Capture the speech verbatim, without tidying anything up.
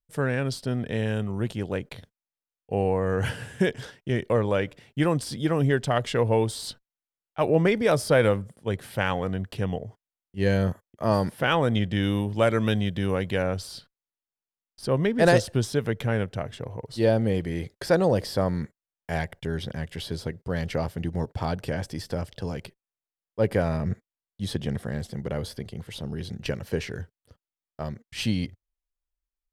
Jennifer Aniston and Ricky Lake, or or like you don't you don't hear talk show hosts. Uh, well, maybe outside of like Fallon and Kimmel. Yeah, um, Fallon you do, Letterman you do, I guess. So maybe it's I, a specific kind of talk show host. Yeah, maybe because I know like some actors and actresses like branch off and do more podcasty stuff to like like um you said Jennifer Aniston, but I was thinking for some reason Jenna Fisher. Um, she.